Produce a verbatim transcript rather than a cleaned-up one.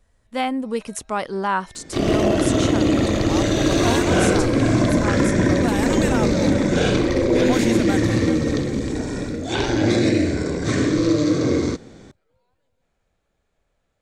Then the wicked sprite laughed till he almost choked.